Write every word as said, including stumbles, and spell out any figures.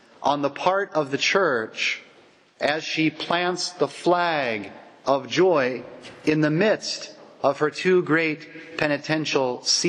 on the part of the church as she plants the flag of joy in the midst of her two great penitential seasons.